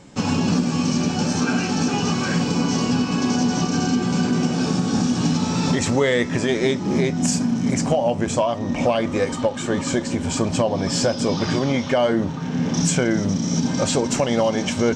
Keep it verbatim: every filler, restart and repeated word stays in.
It's weird because it, it, it's, it's quite obvious I haven't played the Xbox three sixty for some time on this setup, because when you go to a sort of twenty-nine inch virtual